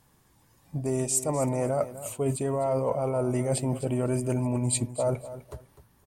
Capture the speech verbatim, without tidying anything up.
De esta manera fue llevado a las ligas inferiores del Municipal.